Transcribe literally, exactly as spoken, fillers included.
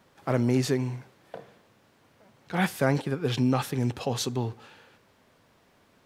are amazing. God, I thank you that there's nothing impossible